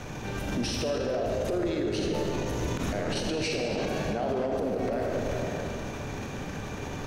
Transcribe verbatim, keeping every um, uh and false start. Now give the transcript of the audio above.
who started out thirty years ago and are still showing up. Now they're open in the back.